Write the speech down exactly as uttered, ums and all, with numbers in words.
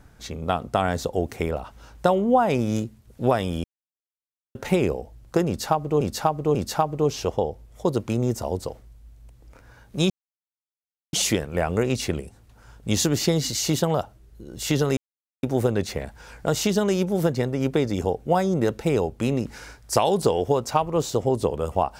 行，那当然是 OK 啦。但万一万一配偶跟你差不多，你差不多，你差不多时候，或者比你早走，你选两个人一起领，你是不是先牺牲了，牺牲了一部分的钱，然后牺牲了一部分钱的一辈子以后，万一你的配偶比你早走或差不多时候走的话，